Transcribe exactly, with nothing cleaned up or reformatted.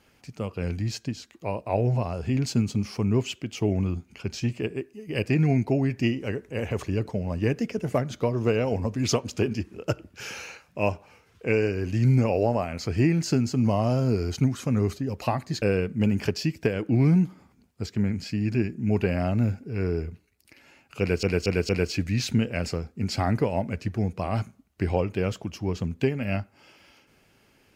og realistisk og afvejet, hele tiden sådan fornuftsbetonet kritik. Er, er det nu en god idé at, at have flere koner? Ja, det kan det faktisk godt være under visse omstændigheder. Og øh, lignende overvejelser. Hele tiden sådan meget øh, snusfornuftig og praktisk, øh, men en kritik, der er uden, hvad skal man sige, det moderne øh, relativisme, altså en tanke om, at de burde bare beholde deres kultur, som den er.